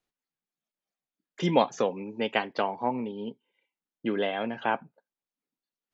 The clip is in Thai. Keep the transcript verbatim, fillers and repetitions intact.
ที่เหมาะสมในการจองห้องนี้อยู่แล้วนะครับ